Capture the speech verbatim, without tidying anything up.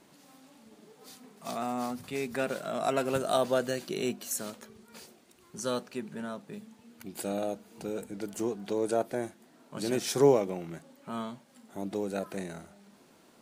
के घर अलग अलग आबाद है कि एक ही साथ जात के बिना पे? जात इधर जो दो जाते हैं, जिन्हें शुरू आ गाँव में। हाँ हाँ, दो जाते हैं यहाँ।